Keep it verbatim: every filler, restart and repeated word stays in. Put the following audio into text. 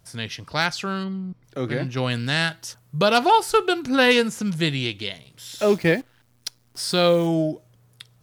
Assassination Classroom. Okay. Been enjoying that. But I've also been playing some video games. Okay. So,